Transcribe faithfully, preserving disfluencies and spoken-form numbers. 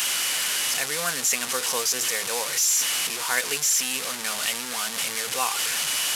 Everyone in Singapore closes their doors. You hardly see or know anyone in your block.